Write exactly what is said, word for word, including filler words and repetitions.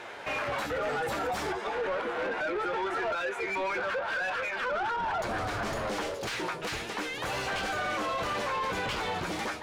That was the most embarrassing moment of my life.